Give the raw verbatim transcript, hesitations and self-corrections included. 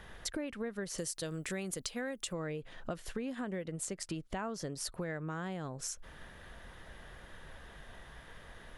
This great river system drains a territory of three hundred sixty thousand square miles.